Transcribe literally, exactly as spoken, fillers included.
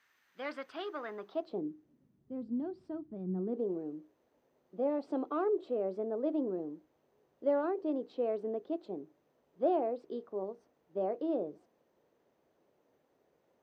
There's a table in the kitchen. There's no sofa in the living room. There are some armchairs in the living room. There aren't any chairs in the kitchen. There's equals there is.